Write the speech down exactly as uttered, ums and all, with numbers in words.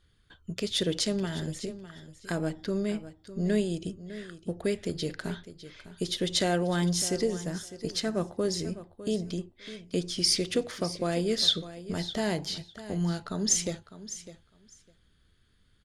nk'ekiro ky'emanzi abatume noiri okwetegyeka ekiro kya rwangisiriza eky'abakozi idi ekiisyo ky'okufa kwa Yesu matagi omwaka musya.